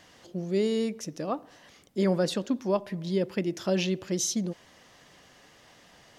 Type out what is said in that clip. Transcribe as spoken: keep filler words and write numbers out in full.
trouver, et cetera. Et on va surtout pouvoir publier après des trajets précis.